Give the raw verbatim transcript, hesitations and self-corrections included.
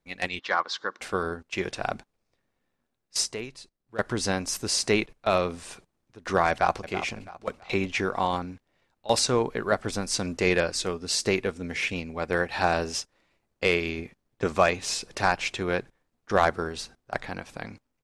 in any JavaScript for GeoTab. State represents the state of the Drive application, what page you're on. Also, it represents some data, so the state of the machine, whether it has a device attached to it, drivers, that kind of thing.